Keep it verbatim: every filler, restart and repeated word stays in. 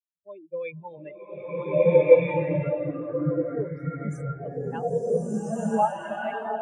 point going home. It,